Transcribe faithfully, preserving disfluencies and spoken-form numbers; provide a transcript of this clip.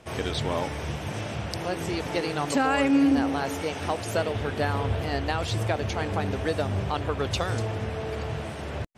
as well. Let's see if getting on the Time. board in that last game helps settle her down, and now she's got to try and find the rhythm on her return.